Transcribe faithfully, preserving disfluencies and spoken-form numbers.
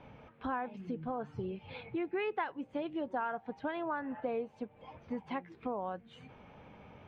Privacy policy. You agreed that we save your data for twenty-one days to detect frauds.